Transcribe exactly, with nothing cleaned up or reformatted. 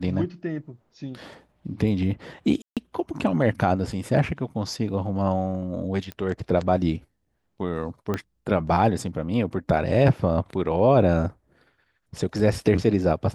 ali, né? Muito tempo, sim. Entendi. E, e como que é o mercado, assim? Você acha que eu consigo arrumar um, um editor que trabalhe por, por trabalho, assim, pra mim, ou por tarefa, por hora? Se eu quisesse terceirizar,